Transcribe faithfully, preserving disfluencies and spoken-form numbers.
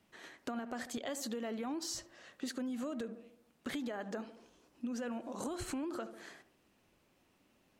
dans la partie est de l'Alliance jusqu'au niveau de brigade. Nous allons refondre